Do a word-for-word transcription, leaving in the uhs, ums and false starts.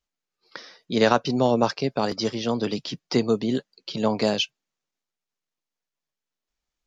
Il est rapidement remarqué par les dirigeants de l'équipe T-Mobile qui l'engagent.